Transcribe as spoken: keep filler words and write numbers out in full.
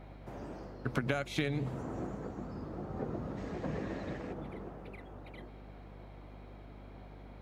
The production.